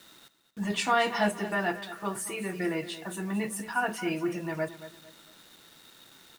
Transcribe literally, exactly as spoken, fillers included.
The tribe has developed Quilceda village as a municipality within the reservation.